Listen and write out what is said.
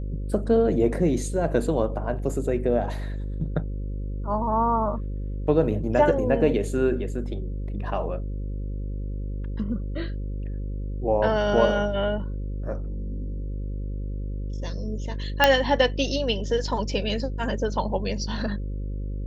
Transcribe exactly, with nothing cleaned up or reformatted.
这个也可以是啊，可是我的答案不是这个啊。哦，不过你你那个你那个也是也是挺挺好的。我呃，我想一下，他的他的第一名是从前面算还是从后面算？